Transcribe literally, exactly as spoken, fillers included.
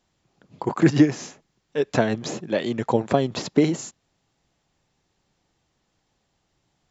cockroaches at times like in a confined space